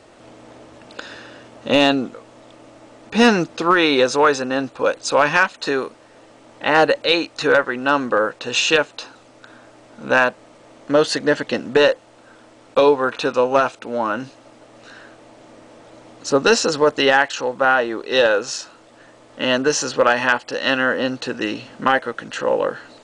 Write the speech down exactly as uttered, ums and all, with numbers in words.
And pin three is always an input, so I have to add eight to every number to shift that most significant bit over to the left one. So this is what the actual value is, and this is what I have to enter into the microcontroller.